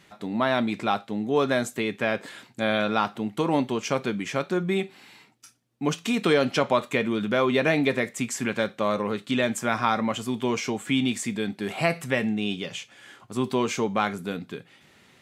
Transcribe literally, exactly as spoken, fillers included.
Láttunk Miamit, láttunk Golden State-et, láttunk Torontót, stb. stb. Most két olyan csapat került be, ugye rengeteg cikk született arról, hogy kilencvenhármas az utolsó Phoenixi döntő, hetvennégyes az utolsó Bucks döntő.